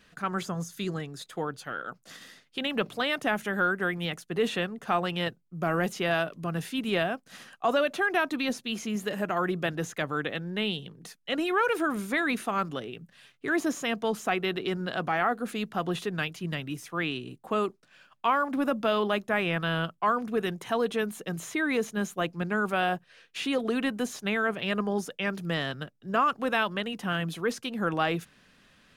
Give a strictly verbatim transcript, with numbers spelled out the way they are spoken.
Commerson's feelings towards her. He named a plant after her during the expedition, calling it Barrettia bonifida, although it turned out to be a species that had already been discovered and named. And he wrote of her very fondly. Here is a sample cited in a biography published in nineteen ninety-three. Quote, "Armed with a bow like Diana, armed with intelligence and seriousness like Minerva, she eluded the snare of animals and men, not without many times risking her life